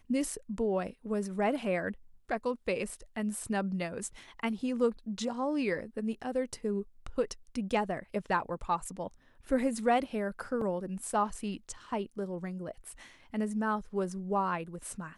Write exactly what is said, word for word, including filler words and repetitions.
This boy was red-haired, freckled-faced, and snub-nosed, and he looked jollier than the other two put together, if that were possible, for his red hair curled in saucy, tight little ringlets, and his mouth was wide with smiles.